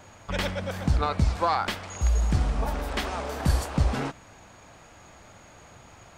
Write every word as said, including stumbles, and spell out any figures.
It's not the spot.